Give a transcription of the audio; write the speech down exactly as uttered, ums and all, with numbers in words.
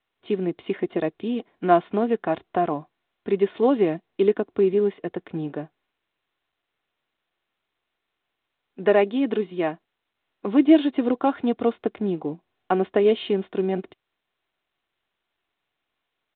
психотерапии на основе карт Таро. Предисловие или как появилась эта книга. Дорогие друзья, вы держите в руках не просто книгу, а настоящий инструмент